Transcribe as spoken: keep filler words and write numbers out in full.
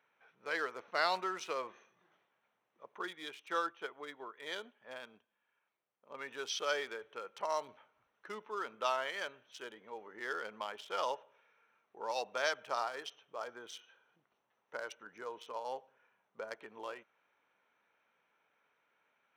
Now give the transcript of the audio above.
They are the founders of a previous church that we were in, and let me just say that uh, Tom Cooper and Diane, sitting over here, and myself were all baptized by this Pastor Joe Saul back in late